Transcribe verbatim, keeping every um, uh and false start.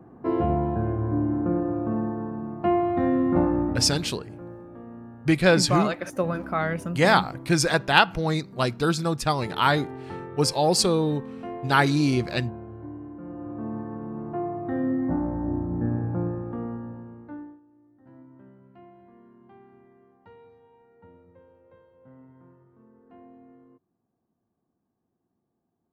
Essentially. Because you bought who, like a stolen car or something. Yeah, because at that point, like, there's no telling. I was also naive and